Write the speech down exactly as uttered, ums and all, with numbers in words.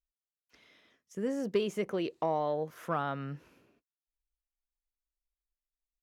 So this is basically all from